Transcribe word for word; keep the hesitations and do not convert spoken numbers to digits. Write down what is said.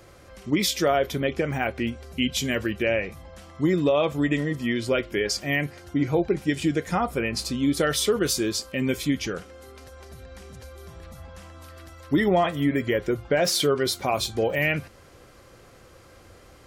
We strive to make them happy each and every day. We love reading reviews like this, and we hope it gives you the confidence to use our services in the future. We want you to get the best service possible, and